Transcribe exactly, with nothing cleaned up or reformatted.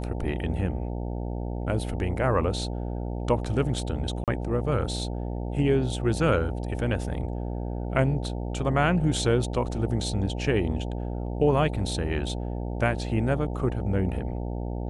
philanthropy in him. As for being garrulous, Doctor Livingstone is quite the reverse. He is reserved, if anything, and to the man who says Doctor Livingstone is changed, all I can say is that he never could have known him.